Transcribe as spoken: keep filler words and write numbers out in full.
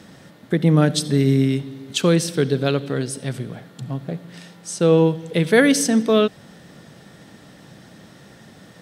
pretty much the choice for developers everywhere. Okay? So a very simple